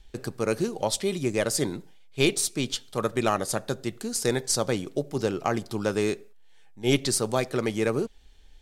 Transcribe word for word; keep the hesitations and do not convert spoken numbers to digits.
பிறகு ஆஸ்திரேலிய அரசின் hate speech தொடர்பிலான சட்டத்திற்கு செனட் சபை ஒப்புதல் அளித்துள்ளது. நேற்று செவ்வாய்க்கிழமை இரவு